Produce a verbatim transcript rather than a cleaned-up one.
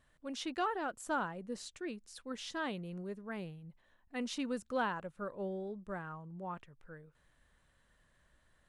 When she got outside, the streets were shining with rain, and she was glad of her old brown waterproof.